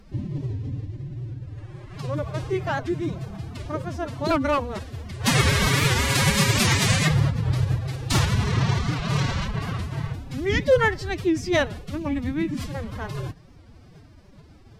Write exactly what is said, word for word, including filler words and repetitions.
మన ప్రత్యేక అతిథి ప్రొఫెసర్ కోదండరావు గారు. మీతో నడిచిన కేసీఆర్ మిమ్మల్ని వివేదించడానికి కారణం